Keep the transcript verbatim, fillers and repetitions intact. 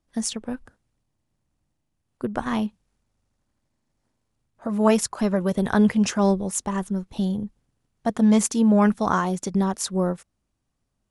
Estabrook. Goodbye." Her voice quivered with an uncontrollable spasm of pain, but the misty, mournful eyes did not swerve.